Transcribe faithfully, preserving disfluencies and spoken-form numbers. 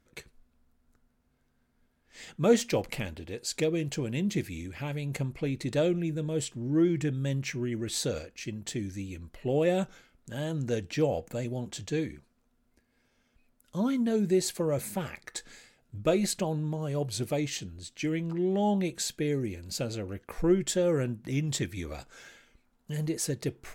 Most job candidates go into an interview having completed only the most rudimentary research into the employer and the job they want to do. I know this for a fact based on my observations during long experience as a recruiter and interviewer, and it's a